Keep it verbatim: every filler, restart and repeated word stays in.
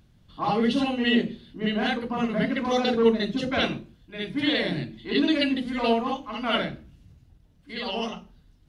ఆ విషయం మీ మీ మేకపాలెం వెంకటరావు గారికి కూడా నేను చెప్పాను. నేను ఫీల్ అయ్యాను. ఎందుకంటే ఫీల్ అవడం అన్నాడు. ఫీల్ అవ్వరా